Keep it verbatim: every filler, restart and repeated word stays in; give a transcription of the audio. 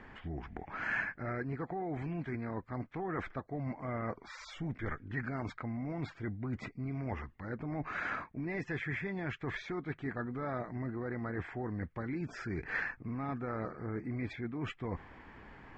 службу. Никакого внутреннего контроля в таком супер-гигантском монстре быть не может. Поэтому у меня есть ощущение, что все-таки, когда мы говорим о реформе полиции, надо иметь в виду, что